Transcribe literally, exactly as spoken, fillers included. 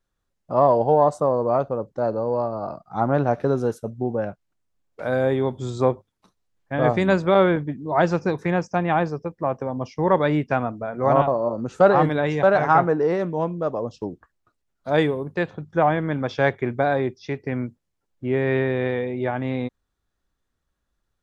اه، وهو اصلا ولا بعت ولا بتاع ده، هو عاملها كده زي سبوبة يعني. ايوه بالظبط. يعني في فاهمك. ناس بقى ب- عايزه ت... في ناس تانية عايزه تطلع تبقى مشهوره باي تمن بقى، اللي هو اه، انا اه، مش فارق، هعمل مش اي فارق حاجه. هعمل ايه، المهم ابقى مشهور. ايوه بتدخل تطلع يعمل مشاكل بقى، يتشتم، ي... يعني